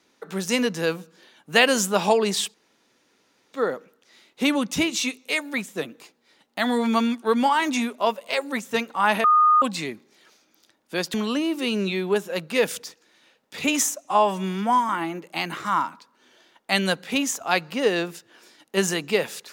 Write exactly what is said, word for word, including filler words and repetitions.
representative, that is the Holy Spirit. He will teach you everything and will remind you of everything I have told you. Verse two, I'm leaving you with a gift, peace of mind and heart. And the peace I give is a gift.